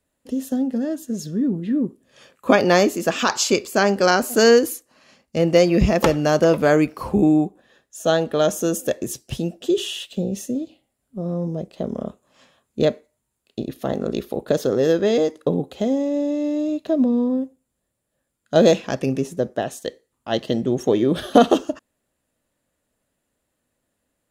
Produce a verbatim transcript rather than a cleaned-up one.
These sunglasses, woo, woo. Quite nice. It's a heart-shaped sunglasses. And then you have another very cool sunglasses that is pinkish. Can you see? Oh, my camera. Yep. It finally focus a little bit. Okay. Come on. Okay. I think this is the best that I can do for you.